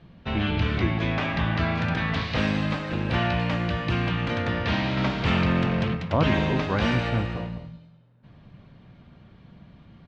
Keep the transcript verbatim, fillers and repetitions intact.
Audio Brand Central.